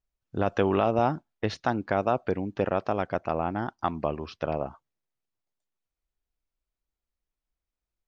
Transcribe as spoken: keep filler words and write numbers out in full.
La teulada és tancada per un terrat a la catalana amb balustrada.